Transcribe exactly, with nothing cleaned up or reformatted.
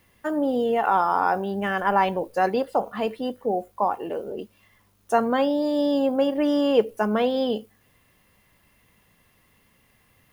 ถ้ามีเอ่อมีงานอะไรหนูจะรีบส่งให้พี่พรูฟก่อนเลยจะไม่ไม่รีบจะไม่